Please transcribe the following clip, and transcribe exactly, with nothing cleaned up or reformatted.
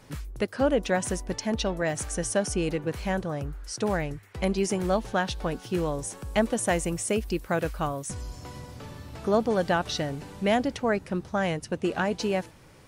The code addresses potential risks associated with handling, storing, and using low flashpoint fuels, emphasizing safety protocols. Global adoption, mandatory compliance with the I G F